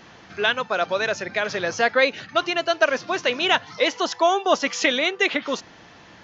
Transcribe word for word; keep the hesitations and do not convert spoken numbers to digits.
plano para poder acercársele a Sakurai. No tiene tanta respuesta y mira, estos combos, excelente ejecución.